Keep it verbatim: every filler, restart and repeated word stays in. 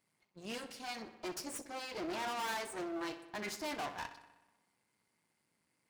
you can anticipate and analyze and like understand all that.